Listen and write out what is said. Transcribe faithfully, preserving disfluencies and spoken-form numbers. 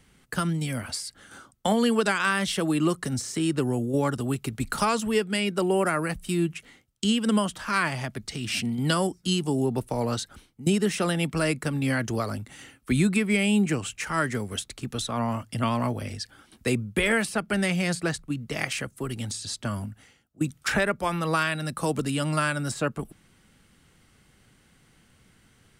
come near us. Only with our eyes shall we look and see the reward of the wicked. Because we have made the Lord our refuge, even the Most High habitation, no evil will befall us, neither shall any plague come near our dwelling. For you give your angels charge over us to keep us on our, in all our ways. They bear us up in their hands, lest we dash our foot against a stone. We tread upon the lion and the cobra, the young lion and the serpent.